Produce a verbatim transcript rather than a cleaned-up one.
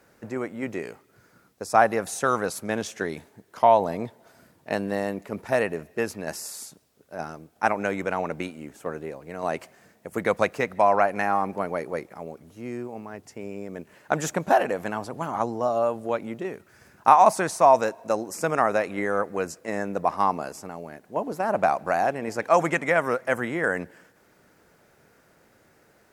do what you do. This idea of service, ministry, calling, and then competitive business. Um, I don't know you, but I want to beat you sort of deal. You know, like if we go play kickball right now, I'm going, wait, wait, I want you on my team. And I'm just competitive. And I was like, wow, I love what you do. I also saw that the seminar that year was in the Bahamas. And I went, what was that about, Brad? And he's like, oh, we get together every year. And